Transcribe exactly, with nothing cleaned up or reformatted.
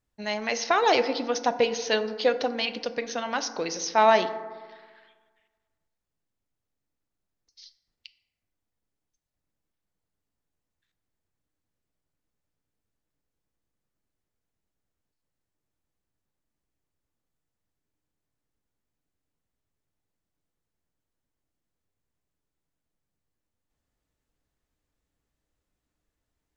né? Mas fala aí o que que você tá pensando, que eu também aqui tô pensando umas coisas. Fala aí.